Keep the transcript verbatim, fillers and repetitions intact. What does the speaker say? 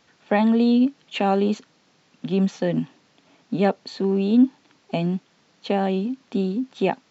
Franklin Charles Gimson Yap Su Yin and Chia Tee Chiak